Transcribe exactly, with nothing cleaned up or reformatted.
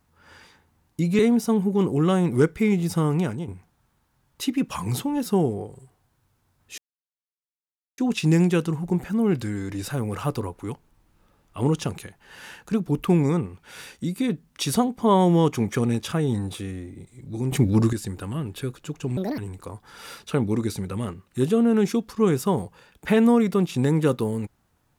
이 게임상 혹은 온라인 웹페이지상이 아닌 티비 방송에서 쇼 진행자들 혹은 패널들이 사용을 하더라고요. 아무렇지 않게. 그리고 보통은 이게 지상파와 종편의 차이인지 뭔지 모르겠습니다만, 제가 그쪽 전문가는 아니니까 잘 모르겠습니다만, 예전에는 쇼프로에서 패널이든 진행자든